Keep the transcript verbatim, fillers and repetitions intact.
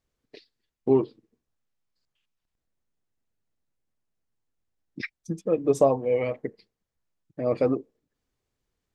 قول. السؤال ده صعب أوي على فكرة. يعني خد